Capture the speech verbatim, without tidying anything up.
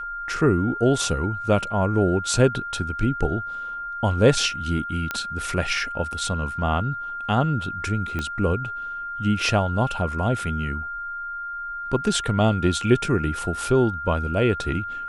True also that our Lord said to the people, Unless ye eat the flesh of the Son of Man, and drink his blood, ye shall not have life in you. But this command is literally fulfilled by the laity